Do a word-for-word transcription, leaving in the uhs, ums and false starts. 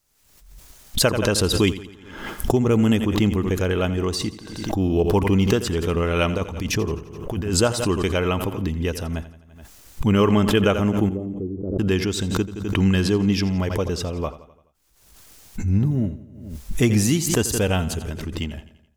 S-ar putea să spui, cum rămâne cu timpul pe care l-am irosit, cu oportunitățile cărora le-am dat cu piciorul, cu dezastrul pe care l-am făcut din viața mea? Uneori mă întreb dacă nu cumva atât de jos încât Dumnezeu nici nu mă mai poate salva. Nu! Există speranță pentru tine.